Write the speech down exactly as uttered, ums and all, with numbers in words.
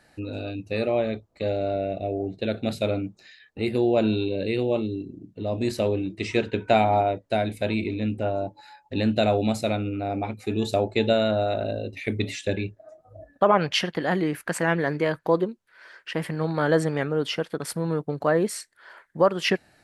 انت ايه رايك؟ آه، او قلت لك مثلا ايه هو ال... ايه هو ال- القميص او التيشيرت بتاع بتاع الفريق اللي انت اللي انت لو مثلا معاك فلوس او كده آه، تحب تشتريه؟ طبعا تيشيرت الاهلي في كاس العالم للانديه القادم، شايف ان هم لازم يعملوا تيشيرت تصميمه يكون كويس. وبرضه تيشيرت